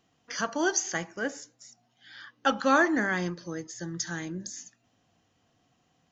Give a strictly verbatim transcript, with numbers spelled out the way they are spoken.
A couple of cyclists, a gardener I employed sometimes.